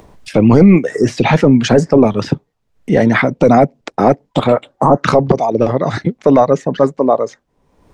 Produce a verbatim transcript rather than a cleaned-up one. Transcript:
فالمهم السلحفاه مش عايزه تطلع راسها، يعني حتى انا قعدت قعدت قعدت اخبط على ظهرها تطلع راسها، مش عايزه تطلع راسها.